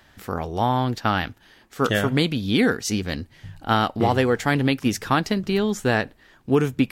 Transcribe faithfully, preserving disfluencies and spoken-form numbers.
for a long time, for, yeah. for maybe years even, uh, while mm. they were trying to make these content deals that would have become